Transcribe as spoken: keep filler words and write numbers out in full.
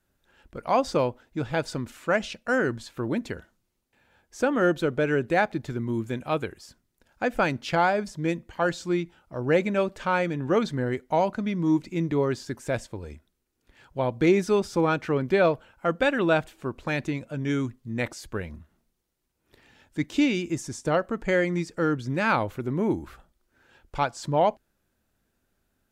But also, you'll have some fresh herbs for winter. Some herbs are better adapted to the move than others. I find chives, mint, parsley, oregano, thyme, and rosemary all can be moved indoors successfully, while basil, cilantro, and dill are better left for planting anew next spring. The key is to start preparing these herbs now for the move. Pot small